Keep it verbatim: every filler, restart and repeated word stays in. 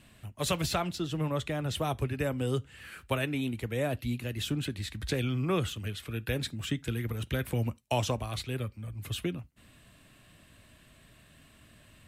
Og så ved samtidig, så vil hun også gerne have svar på det der med, hvordan det egentlig kan være, at de ikke rigtig synes, at de skal betale noget som helst for det danske musik, der ligger på deres platforme, og så bare sletter den, når den forsvinder.